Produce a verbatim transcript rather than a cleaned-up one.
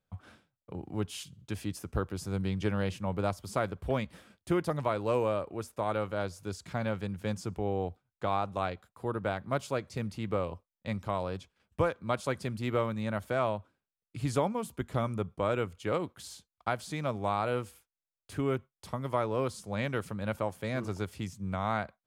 which defeats the purpose of them being generational, but that's beside the point. Tua Tagovailoa was thought of as this kind of invincible, godlike quarterback, much like Tim Tebow in college, but much like Tim Tebow in the N F L, he's almost become the butt of jokes. I've seen a lot of Tua Tagovailoa slander from N F L fans as if he's not